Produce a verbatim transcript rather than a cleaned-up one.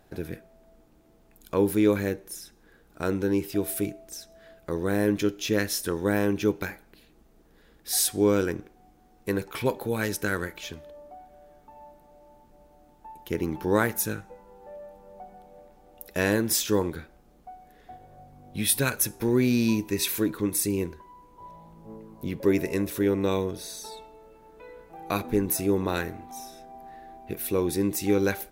of it. Over your heads, underneath your feet, around your chest, around your back, swirling in a clockwise direction, getting brighter and stronger. You start to breathe this frequency in. You breathe it in through your nose, up into your mind. It flows into your left